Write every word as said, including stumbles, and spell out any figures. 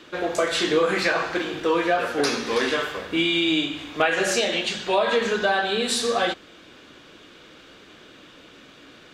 Compartilhou, já printou, já, já foi. Printou, já foi. E, mas assim, a gente pode ajudar nisso. A